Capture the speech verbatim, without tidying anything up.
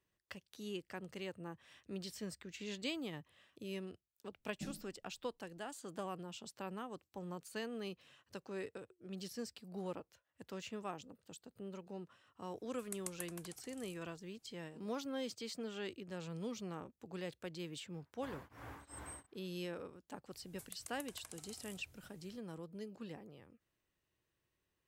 какие конкретно медицинские учреждения, и вот прочувствовать, а что тогда создала наша страна, вот полноценный такой медицинский город. Это очень важно, потому что это на другом уровне уже медицины, ее развития. Можно, естественно же, и даже нужно погулять по Девичьему полю и так вот себе представить, что здесь раньше проходили народные гуляния.